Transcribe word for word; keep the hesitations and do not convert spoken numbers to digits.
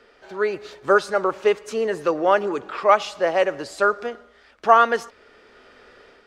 three, verse number fifteen is the one who would crush the head of the serpent, promised